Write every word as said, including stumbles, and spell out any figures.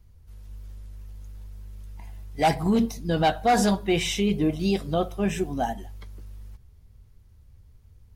La goutte ne m'a pas empêché de lire notre journal.